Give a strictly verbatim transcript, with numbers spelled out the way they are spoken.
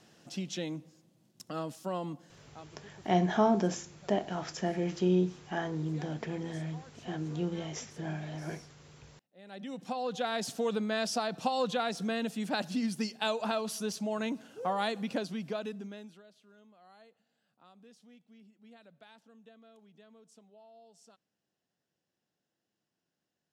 teaching uh, from. Uh, and how the state of strategy and in the general um, U S And I do apologize for the mess. I apologize, men, if you've had to use the outhouse this morning, all right, because we gutted the men's restroom, all right. Um, this week we we had a bathroom demo. We demoed some walls.